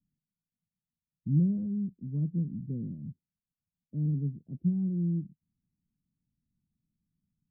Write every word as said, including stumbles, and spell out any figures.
Mary wasn't there. And it was apparently